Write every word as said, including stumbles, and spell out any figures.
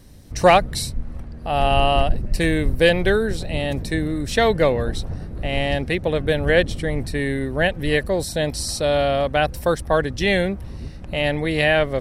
trucks uh, to vendors and to showgoers. And people have been registering to rent vehicles since uh, about the first part of June. And we have a